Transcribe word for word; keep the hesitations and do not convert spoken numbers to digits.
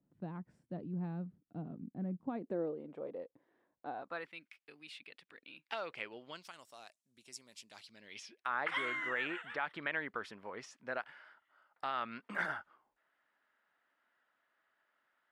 facts that you have, um, and I quite thoroughly enjoyed it. Uh, but I think we should get to Brittany. Oh, okay. Well, one final thought, because you mentioned documentaries. I do a great documentary person voice that I, um,